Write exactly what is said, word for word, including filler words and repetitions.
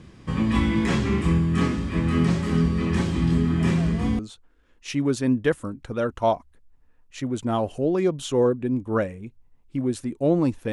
She was indifferent to their talk. She was now wholly absorbed in Gray. He was the only thing